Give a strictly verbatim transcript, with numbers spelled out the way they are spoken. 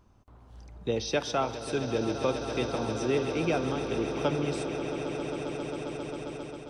Les chercheurs turcs de l'époque prétendirent également que les premiers